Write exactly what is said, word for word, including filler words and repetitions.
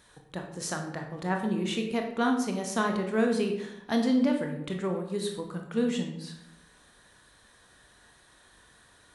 Up the sun-dappled avenue she kept glancing aside at Rosie and endeavouring to draw useful conclusions.